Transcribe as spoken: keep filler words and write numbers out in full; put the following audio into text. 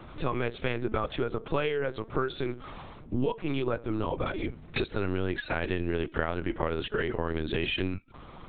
tell Mets fans about you as a player, as a person. What can you let them know about you? Just that I'm really excited and really proud to be part of this great organization.